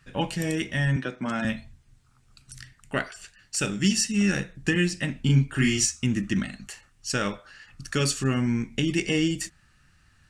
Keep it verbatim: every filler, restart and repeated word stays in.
Okay, and got my graph. So we see that there is an increase in the demand. So it goes from eighty-eight